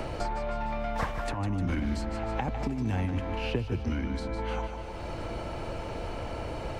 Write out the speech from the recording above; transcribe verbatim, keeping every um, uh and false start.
Tiny moons, aptly named shepherd moons.